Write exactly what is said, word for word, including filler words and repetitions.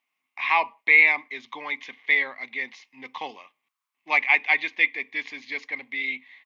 how Bam is going to fare against Nikola. Like, I, I just think that this is just going to be